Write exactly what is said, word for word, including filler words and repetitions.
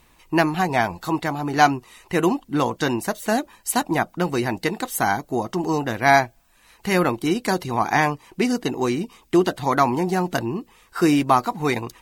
Năm hai nghìn không trăm hai mươi lăm, theo đúng lộ trình sắp xếp, sáp nhập đơn vị hành chính cấp xã của Trung ương đề ra. Theo đồng chí Cao Thị Hòa An, Bí thư Tỉnh ủy, Chủ tịch Hội đồng Nhân dân tỉnh, khi ba cấp huyện